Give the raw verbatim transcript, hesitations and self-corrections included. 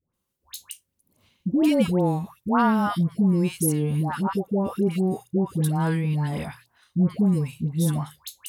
Gịnị bụ aha nkume e sere n'akwụkwọ ego otu narị naira nkume Zuma?